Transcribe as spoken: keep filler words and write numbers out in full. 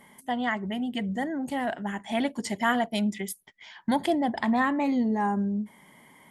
تانية عجباني جدا، ممكن ابعتها لك، كنت شايفاها على بينترست. ممكن نبقى نعمل